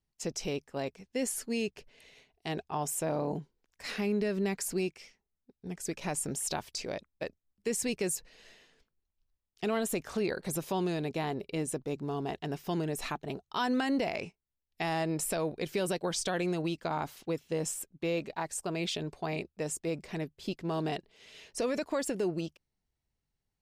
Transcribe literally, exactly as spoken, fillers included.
to take like this week and also kind of next week. Next week has some stuff to it, but this week is, I don't want to say clear because the full moon, again, is a big moment and the full moon is happening on Monday. And so it feels like we're starting the week off with this big exclamation point, this big kind of peak moment. So over the course of the week,